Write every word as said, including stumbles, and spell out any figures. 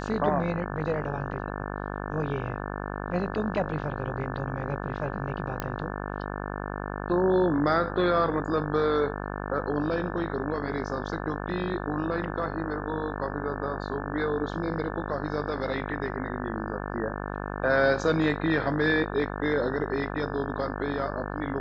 सबसे जो main major advantage वो ये है। वैसे तुम क्या प्रीफर करोगे इन दोनों में, अगर प्रीफर करने की बात है तो? तो मैं तो यार मतलब ऑनलाइन को ही करूंगा मेरे हिसाब से, क्योंकि ऑनलाइन का ही मेरे को काफी ज्यादा शौक भी है और उसमें मेरे को काफी ज्यादा वैरायटी देखने के लिए मिल जाती है। ऐसा नहीं है कि हमें एक अगर एक या दो दुकान पे या अपनी